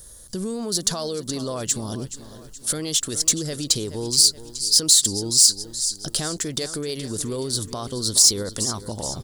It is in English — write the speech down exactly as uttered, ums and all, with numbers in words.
The room was a tolerably large one, furnished with two heavy tables, some stools, a counter decorated with rows of bottles of syrup and alcohol.